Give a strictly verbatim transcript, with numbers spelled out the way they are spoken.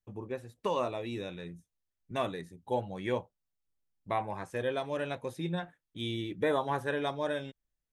hamburguesas toda la vida, le dice. No, le dice, como yo. Vamos a hacer el amor en la cocina y ve, vamos a hacer el amor en